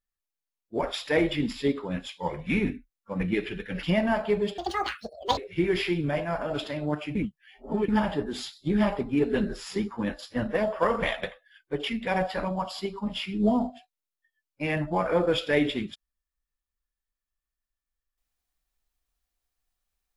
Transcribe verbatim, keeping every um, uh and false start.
What staging sequence are you going to give to the control? You cannot give this to the control. He or she may not understand what you do. You have to, you have to give them the sequence and they'll program it, but you've got to tell them what sequence you want and what other staging